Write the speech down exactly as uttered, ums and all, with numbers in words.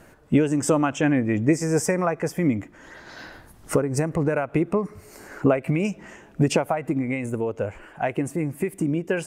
using so much energy. This is the same like a swimming. For example, there are people like me which are fighting against the water. I can swim fifty meters